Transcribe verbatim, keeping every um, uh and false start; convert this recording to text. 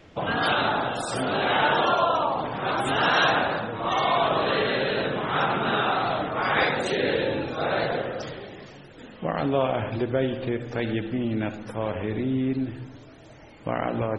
وعلى أهل بيت الطيبين الطاهرين وعلى